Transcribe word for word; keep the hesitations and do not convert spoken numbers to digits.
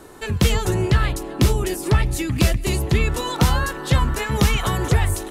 Feel the night, mood is right, you get these people up, jumping, we undress.